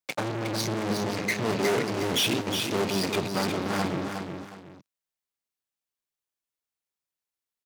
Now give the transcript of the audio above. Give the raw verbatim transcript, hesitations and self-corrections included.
She is ready to run around.